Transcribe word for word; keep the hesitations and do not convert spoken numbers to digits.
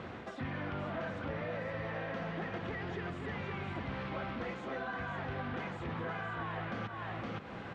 What makes me laugh and makes me cry?